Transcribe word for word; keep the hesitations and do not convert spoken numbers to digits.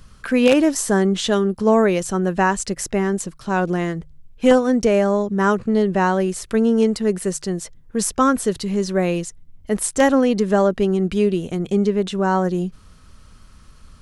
Creative sun shone glorious on the vast expanse of cloudland, hill and dale, mountain and valley springing into existence, responsive to his rays, and steadily developing in beauty and individuality.